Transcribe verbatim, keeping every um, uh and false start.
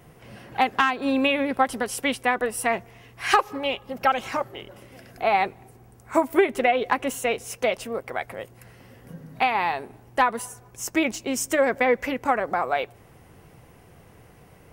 And I immediately reported to the speech therapist and said, help me, you've got to help me. And hopefully today I can say sketchbook correctly. And that was, speech is still a very pretty part of my life.